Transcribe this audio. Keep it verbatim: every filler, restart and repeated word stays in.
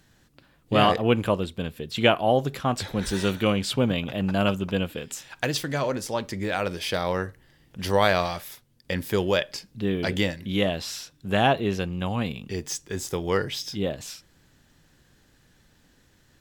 Well, yeah, I wouldn't call those benefits. You got all the consequences of going swimming and none of the benefits. I just forgot what it's like to get out of the shower, dry off, and feel wet. Dude. Again. Yes. That is annoying. It's it's the worst. Yes.